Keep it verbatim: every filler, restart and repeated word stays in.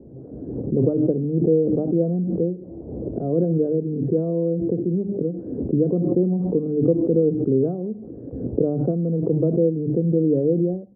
lo cual permite rápidamente, ahora de haber iniciado este siniestro, que ya contemos con un helicóptero desplegado trabajando en el combate del incendio vía aérea